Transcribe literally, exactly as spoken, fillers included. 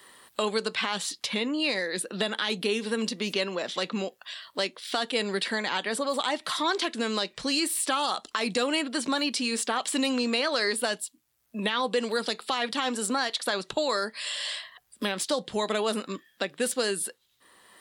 over the past ten years than I gave them to begin with. Like, more, like fucking return address levels. I've contacted them like, please stop. I donated this money to you. Stop sending me mailers. That's now been worth like five times as much because I was poor. I mean, I'm still poor, but I wasn't like, this was